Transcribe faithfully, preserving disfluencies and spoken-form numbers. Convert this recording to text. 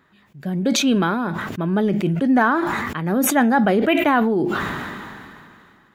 గండు చీమ మమ్మల్ని తింటుందా? అనవసరంగా భయపెట్టావు.